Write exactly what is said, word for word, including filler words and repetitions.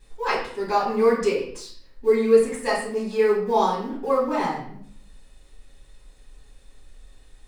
Quite forgotten your date. Were you a success in the year one or when?